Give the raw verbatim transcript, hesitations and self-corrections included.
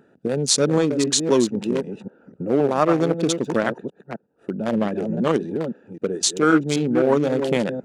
Then suddenly the explosion came, no louder than a pistol crack, for dynamite isn't noisy, but it stirred me more than a cannon.